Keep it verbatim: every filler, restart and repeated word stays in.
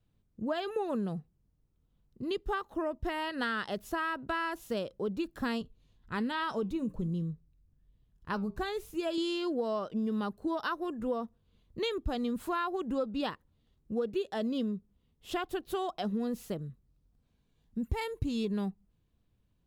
Wei mu no nipa krope na eta ba se odi kan ana odi nkunim. Agokansie yi wo nnwumakuo ahodo ne mpanimfo ahodo bi a wodi anim hwatoto ehonsem. Mpempi no